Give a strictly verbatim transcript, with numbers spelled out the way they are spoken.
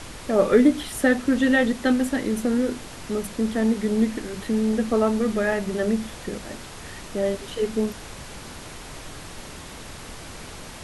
Ya öyle kişisel projeler cidden mesela insanı nasıl diyeyim kendi günlük rutininde falan böyle bayağı dinamik tutuyor bence. Yani bir şey